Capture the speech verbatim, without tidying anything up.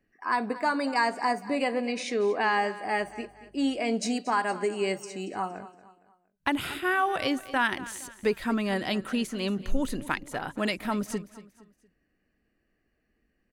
are becoming as, as big as an issue as, as the E and G part of the E S G are. And how is that becoming an increasingly important factor when it comes to